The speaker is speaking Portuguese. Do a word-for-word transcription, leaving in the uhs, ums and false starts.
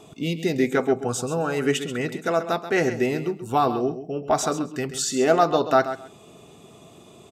e entender que a poupança não é investimento e que ela está perdendo valor com o passar do tempo se ela adotar